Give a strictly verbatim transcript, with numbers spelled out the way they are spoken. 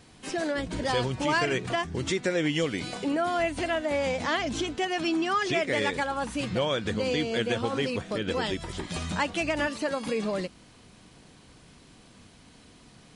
Nuestra es un, cuarta... chiste de, un chiste de Viñoli. No, ese era de... Ah, el chiste de Viñoli, sí, el que... de la calabacita. No, el de Home Depot. El de Home Depot, el de Home Depot, sí. Hay que ganarse los frijoles.